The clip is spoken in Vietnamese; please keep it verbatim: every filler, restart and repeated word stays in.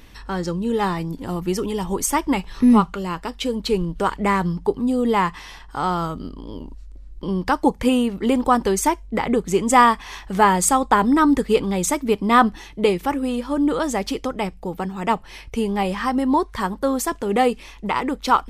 À, giống như là uh, ví dụ như là hội sách này, ừ. hoặc là các chương trình tọa đàm cũng như là uh, các cuộc thi liên quan tới sách đã được diễn ra. Và sau tám năm thực hiện Ngày sách Việt Nam, để phát huy hơn nữa giá trị tốt đẹp của văn hóa đọc, thì ngày hai mươi mốt tháng tư sắp tới đây đã được chọn